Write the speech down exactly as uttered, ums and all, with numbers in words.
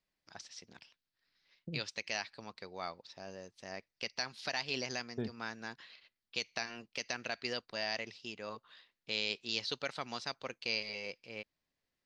asesinarla. Y vos te quedas como que wow, o sea, de- o sea, qué tan frágil es la mente Sí, humana, qué tan, qué tan rápido puede dar el giro. Eh, y es súper famosa porque